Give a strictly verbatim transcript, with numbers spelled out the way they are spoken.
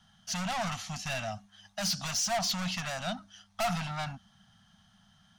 tura ur reffut ara aseggas-a s wakraren qabel ma